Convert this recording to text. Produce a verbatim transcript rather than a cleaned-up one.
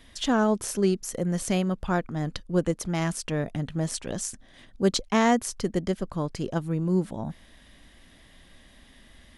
The child sleeps in the same apartment with its master and mistress, which adds to the difficulty of removal.